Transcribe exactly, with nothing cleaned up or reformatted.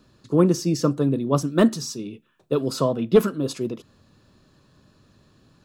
He's going to see something that he wasn't meant to see that will solve a different mystery that he